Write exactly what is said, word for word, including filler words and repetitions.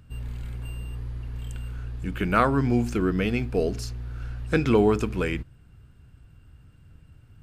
You can now remove the remaining bolts and lower the blade.